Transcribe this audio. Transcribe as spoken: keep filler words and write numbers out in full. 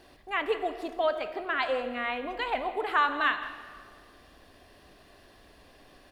งานที่กูคิดโปรเจกต์ขึ้นมาเองไงมึงก็เห็นว่ากูทำอ่ะ